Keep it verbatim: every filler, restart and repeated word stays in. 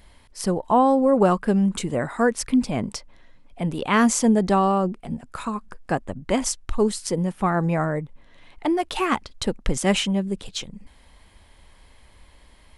So all were welcome to their heart's content, and the ass and the dog and the cock got the best posts in the farmyard, and the cat took possession of the kitchen.